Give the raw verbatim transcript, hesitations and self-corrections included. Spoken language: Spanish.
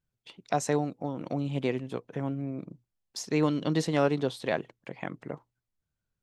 hace un, un, un ingeniero, indu- un, sí, un, un diseñador industrial, por ejemplo.